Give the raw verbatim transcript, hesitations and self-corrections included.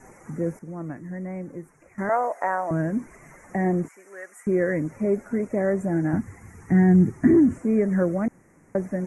this woman. Her name is Carol Allen, and she lives here in Cave Creek, Arizona. And she and her one husband